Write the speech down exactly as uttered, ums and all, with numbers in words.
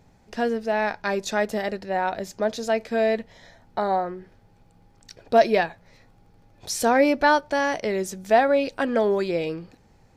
because of that, I tried to edit it out as much as I could. Um, but yeah, sorry about that. It is very annoying.